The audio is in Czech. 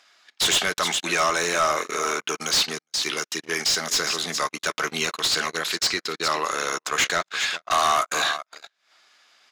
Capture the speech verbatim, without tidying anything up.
což jsme tam udělali a dodnes mě tyhle ty dvě inscenace hrozně baví. Ta první jako scenograficky to dělal troška a